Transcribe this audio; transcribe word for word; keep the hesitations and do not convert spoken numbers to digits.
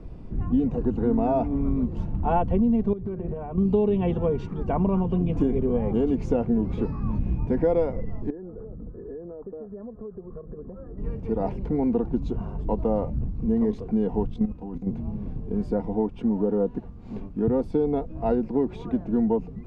Ийм тахилга юм аа. Аа танины төвлөрөөр андуурын аялгаа ихшил амар амгалангийн зэрэг вэ. Энэ их сайхан үг шүү. Тэгэхээр энэ энэ одоо ямар төвлөрөг хардаг вэ? Тэр алтан ундраг гэж одоо нэг эртний хуучин төвлөнд энэ сайхан хуучин үгээр байдаг. Ерөөсөө аялгаа ихш гэдэг юм бол